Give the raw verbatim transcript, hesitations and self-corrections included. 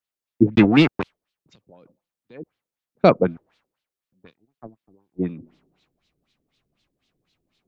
If they win, it's about that cup and that comes in